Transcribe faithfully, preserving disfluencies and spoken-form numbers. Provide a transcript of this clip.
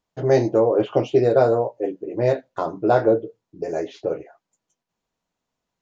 Este segmento es considerado el primer Unplugged de la historia.